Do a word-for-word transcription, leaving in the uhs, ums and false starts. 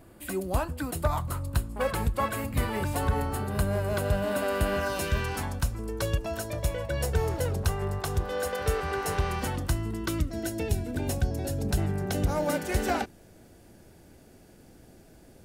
If you want to talk, make you talk English. Our teacher.